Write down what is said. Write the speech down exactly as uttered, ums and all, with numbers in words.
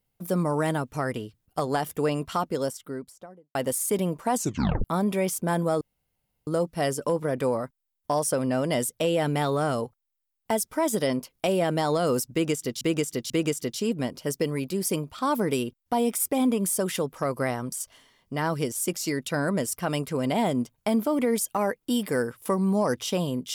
The Morena Party, a left-wing populist group started by the sitting president, Andrés Manuel López Obrador, also known as A M L O. As president, A M L O's biggest, biggest, biggest achievement has been reducing poverty by expanding social programs. Now his six-year term is coming to an end, and voters are eager for more change.